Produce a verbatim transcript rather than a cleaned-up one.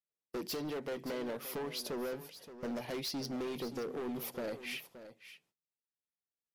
The gingerbread men are forced to live in the houses made of their own flesh.